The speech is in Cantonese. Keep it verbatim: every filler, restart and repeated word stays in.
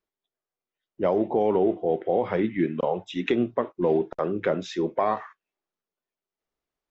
有個老婆婆喺元朗紫荊北路等緊小巴